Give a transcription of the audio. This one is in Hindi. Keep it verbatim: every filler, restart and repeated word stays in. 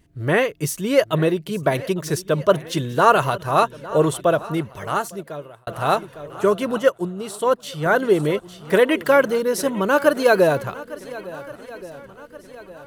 मैं इसलिए अमेरिकी बैंकिंग सिस्टम पर चिल्ला रहा था और उस पर अपनी भड़ास निकाल रहा था क्योंकि मुझे उन्नीस सौ छियानवे में क्रेडिट कार्ड देने से मना कर दिया गया था।